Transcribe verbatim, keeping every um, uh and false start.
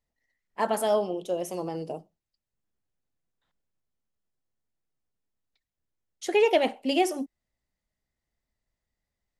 Ha pasado mucho de ese momento. Yo quería que me expliques un